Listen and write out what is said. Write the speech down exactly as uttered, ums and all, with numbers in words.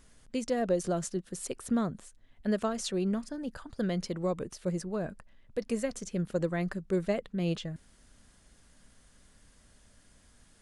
These durbos lasted for six months, and the Viceroy not only complimented Roberts for his work, but gazetted him for the rank of brevet major.